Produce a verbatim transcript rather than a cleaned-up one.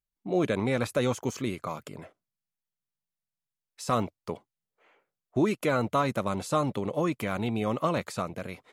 Muiden mielestä joskus liikaakin. Santtu. Huikean taitavan Santun oikea nimi on Aleksanteri,